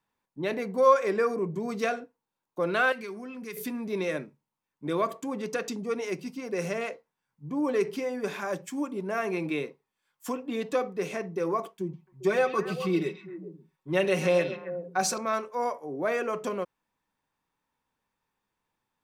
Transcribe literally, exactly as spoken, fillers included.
nyande goo e lewru duujal ko naange wulnge findini en nde waktuuji tati joni e kikiiɗe hee duule keewi haa cuuɗi naange nge fuɗɗi toɓde hedde waktu joyaɓo kikiiɗe. nyande heen asaman o waylotono